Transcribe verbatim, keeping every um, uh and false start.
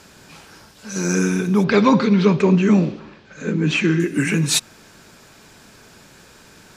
Euh, donc avant que nous entendions euh, M. Eugène